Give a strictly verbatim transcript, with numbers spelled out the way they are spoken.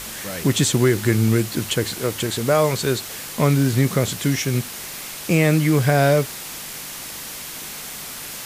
right. which is a way of getting rid of checks, of checks and balances under this new constitution. And you have